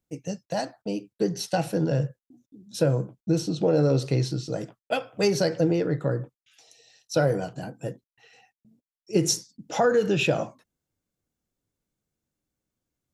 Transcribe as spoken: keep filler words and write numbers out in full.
that, that make good stuff in the, so this is one of those cases like, oh, wait a sec, let me hit record. Sorry about that, but it's part of the show.